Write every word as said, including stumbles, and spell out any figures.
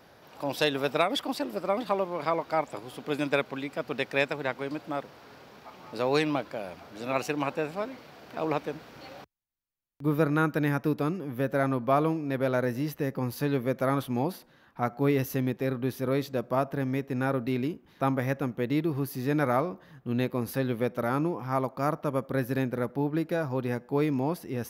Conselho Veteranos, Conselho Veteranos halo halo karta, o Presidente da República tu decreta que aku emet naru. Jauhin maka General Sir Mahathir fali, aul haten. Governante ne hatutan, veterano balong nebela resiste Conselho Veteranos Mos, akoi e cemitério dos heróis da pátria metinaru dili, também retam pedido Justiça General, no ne Conselho Veterano, halo carta para Presidente da República, hodi akoi Mos e